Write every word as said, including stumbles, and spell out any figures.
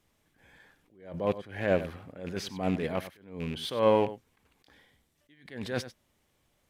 we are about to have uh, this Monday afternoon. So if you can just